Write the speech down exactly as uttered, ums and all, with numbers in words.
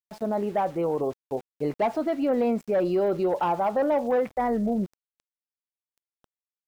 personalidad de Orozco. El caso de violencia y odio ha dado la vuelta al mundo.